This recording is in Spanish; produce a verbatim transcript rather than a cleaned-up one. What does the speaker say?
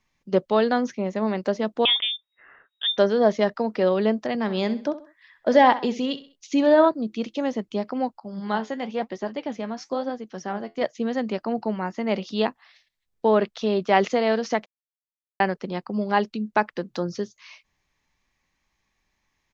de pole dance, que en ese momento hacía pole, entonces hacía como que doble entrenamiento. O sea, y sí, sí debo admitir que me sentía como con más energía, a pesar de que hacía más cosas y pasaba más actividad, sí me sentía como con más energía porque ya el cerebro se activaba, no tenía como un alto impacto, entonces